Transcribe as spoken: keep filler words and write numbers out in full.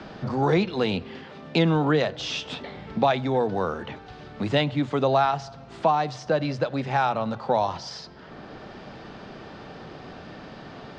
greatly enriched by your word. We thank you for the last five studies that we've had on the cross.